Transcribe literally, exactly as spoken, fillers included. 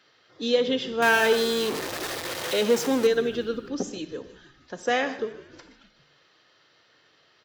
e a gente vai é, respondendo à medida do possível, tá certo?